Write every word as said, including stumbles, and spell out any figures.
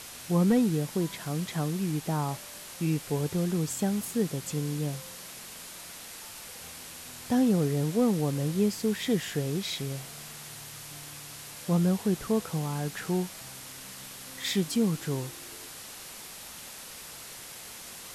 我们也会常常遇到与博多禄相似的经验。当有人问我们耶稣是谁时，我们会脱口而出，是救主。